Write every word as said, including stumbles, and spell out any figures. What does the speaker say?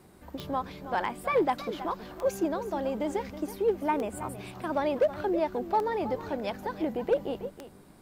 dans la salle d'accouchement ou sinon dans les deux heures qui suivent la naissance. Car dans les deux premières ou pendant les deux premières heures, le bébé est